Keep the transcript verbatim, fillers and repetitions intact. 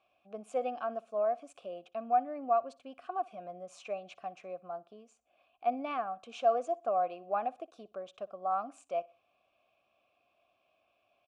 He had been sitting on the floor of his cage and wondering what was to become of him in this strange country of monkeys. And now, to show his authority, one of the keepers took a long stick